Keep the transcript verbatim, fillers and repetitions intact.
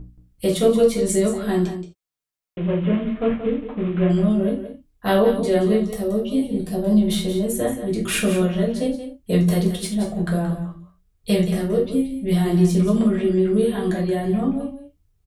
ekyogwokereza yo kuhandikibwa John Coffey kuruga Norway abo kugira ngo ibitabo bye bikaba nibishemeza biri kushoborera gye ebitari kukira kugamba. Ebitabo bye bihandikirwa mu rurimi rw'ihanga rya Norway